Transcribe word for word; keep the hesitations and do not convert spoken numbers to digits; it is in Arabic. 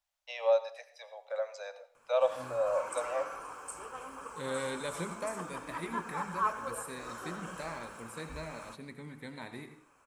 ايوه ديتكتيف وكلام زي ده، تعرف آه، اساميهم؟ آه، الافلام بتاع التحقيق والكلام ده لا، بس الفيلم بتاع فورسايت ده عشان نكمل كلامنا عليه.